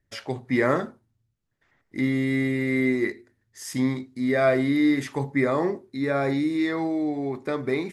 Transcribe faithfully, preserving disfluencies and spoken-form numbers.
Escorpião e sim, e aí Escorpião, e aí eu também